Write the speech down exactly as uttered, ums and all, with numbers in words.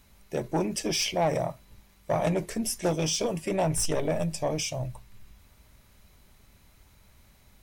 Der bunte Schleier war eine künstlerische und finanzielle Enttäuschung.